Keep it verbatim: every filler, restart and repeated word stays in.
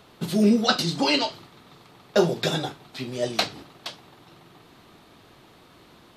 For what is going on? Ewo Ghana Premier League.